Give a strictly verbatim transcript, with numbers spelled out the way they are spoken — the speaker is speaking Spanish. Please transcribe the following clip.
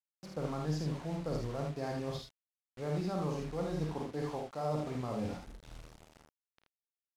permanecen juntas durante años y realizan los rituales de cortejo cada primavera.